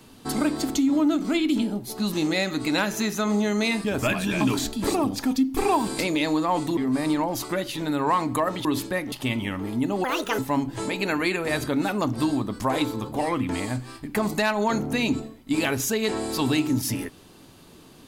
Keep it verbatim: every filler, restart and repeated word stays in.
Directive to you on the radio. Excuse me, man, but can I say something here, man? Yes, my man. Oh, Prat, Scotty, Prat. Hey, man, with all due here, man, you're all scratching in the wrong garbage respect. You can't hear, man. You know where I come from? Making a radio has got nothing to do with the price or the quality, man. It comes down to one thing. You gotta say it so they can see it.